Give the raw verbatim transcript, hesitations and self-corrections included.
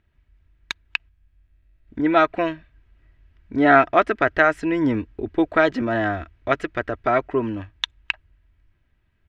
Nyimako nea ɔtse pata ase no nyim opoku agyeman a ɔtse patapaa krom no.